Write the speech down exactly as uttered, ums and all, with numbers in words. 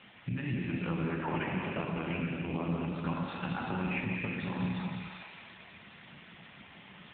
Millions of recordings of the London Scots and Appalachian folk songs.